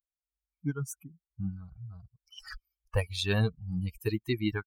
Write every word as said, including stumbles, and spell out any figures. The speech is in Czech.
výrozky. No, no. Takže některé ty výroky